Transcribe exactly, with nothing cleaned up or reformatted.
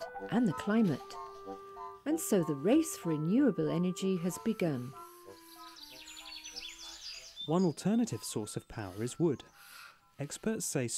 and the climate. And so the race for renewable energy has begun. One alternative source of power is wood. Experts say